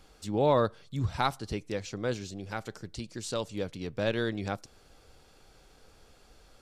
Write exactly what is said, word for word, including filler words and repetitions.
you are, you have to take the extra measures and you have to critique yourself. You have to get better and you have to